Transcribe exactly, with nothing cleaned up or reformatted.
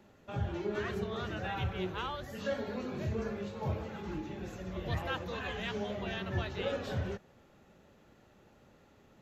Mais um ano da N B A House. Vou postar tudo, vem acompanhando com a gente.